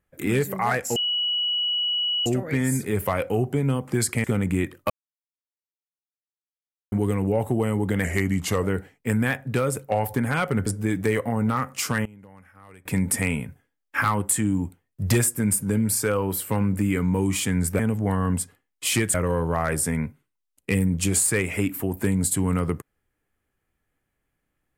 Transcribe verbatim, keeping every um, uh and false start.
if I open, if I open up this can, it's going to get up. We're going to walk away and we're going to hate each other. And that does often happen because they are not trained on how to contain, how to distance themselves from the emotions, the can of worms, shits that are arising, and just say hateful things to another person.